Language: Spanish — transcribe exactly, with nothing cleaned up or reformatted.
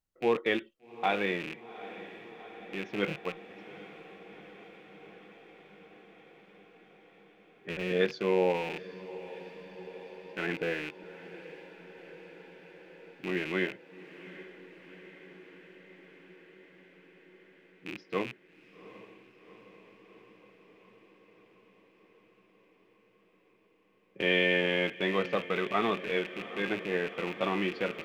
Por el A D N. Y esa es mi respuesta. Eso. Excelente. Muy bien, muy bien. Listo. Eh, tengo esta pregunta. Ah, no, eh, tú tienes que preguntarme a mí, ¿cierto?